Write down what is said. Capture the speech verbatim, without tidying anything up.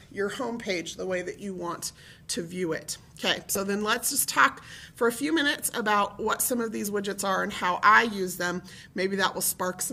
your home page the way that you want to view it. Okay, so then let's just talk for a few minutes about what some of these widgets are and how I use them. Maybe that will spark some